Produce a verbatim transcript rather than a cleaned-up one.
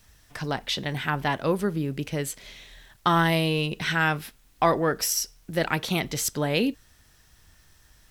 collection and have that overview, because I have artworks that I can't display.